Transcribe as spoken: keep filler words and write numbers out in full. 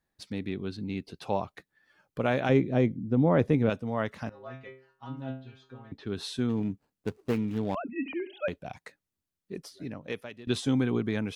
maybe it was a need to talk. But I, I, I the more I think about it, the more I kind of like it. I'm not just going to assume the thing you want right back. It's, you know, if I did assume it, it would be under,